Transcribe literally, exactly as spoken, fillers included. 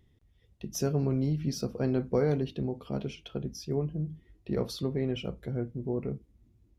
Die Zeremonie wies auf eine bäuerlich-demokratische Tradition hin, die auf Slowenisch abgehalten wurde.